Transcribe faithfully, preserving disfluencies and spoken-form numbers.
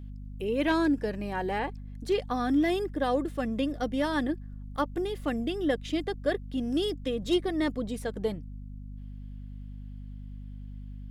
एह् र्हान करने आह्‌ला ऐ जे आनलाइन क्राउडफंडिंग अभियान अपने फंडिंग लक्षें तक्कर किन्नी तेजी कन्नै पुज्जी सकदे न।